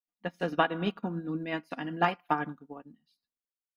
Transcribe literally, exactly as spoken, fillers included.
dass das Vademekum nunmehr zu einem Leitfaden geworden ist.